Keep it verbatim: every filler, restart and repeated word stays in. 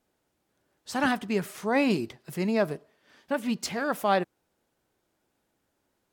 So I don't have to be afraid of any of it. I don't have to be terrified of